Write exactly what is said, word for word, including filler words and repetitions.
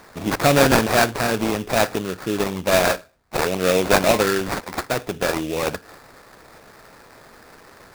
He's come in and had kind of the impact in recruiting that Jalen Rose and others expected that he would.